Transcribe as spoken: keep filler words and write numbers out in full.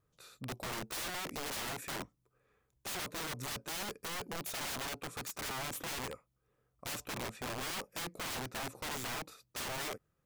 документално игрален филм. Темата на двете е оцеляването в екстремни условия. Автор на филма е колегата ни в Хоризонт Таня